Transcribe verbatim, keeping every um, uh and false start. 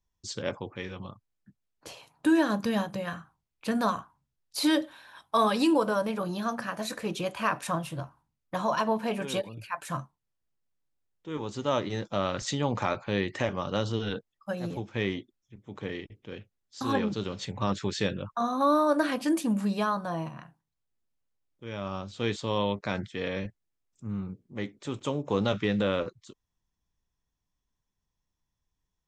是 Apple Pay 的吗？对啊，对啊，对啊，真的。其实，呃，英国的那种银行卡它是可以直接 tap 上去的，然后 Apple Pay 就直对，接可以 我 tap 上，对我知道银呃信用卡可以 tap 嘛，但是 可以。Apple Pay 就不可以。对，是有这哦，种情况出现的。哦，那还真挺不一样的哎。对啊，所以说我感觉，嗯，美就中国那边的